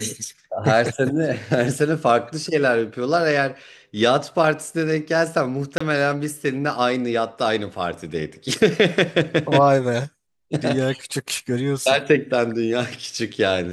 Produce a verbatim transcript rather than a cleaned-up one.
Her sene her sene farklı şeyler yapıyorlar. Eğer yat partisine denk gelsen muhtemelen biz seninle aynı yatta aynı partideydik. Vay be. Dünya küçük görüyorsun. Gerçekten dünya küçük yani.